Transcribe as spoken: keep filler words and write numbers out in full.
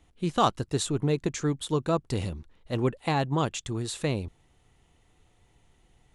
He thought that this would make the troops look up to him and would add much to his fame.